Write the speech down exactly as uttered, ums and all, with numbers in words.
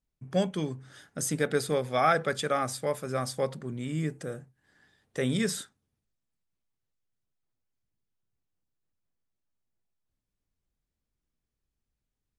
ponto assim que a pessoa vai para tirar umas fotos, fazer umas fotos bonitas. Tem isso?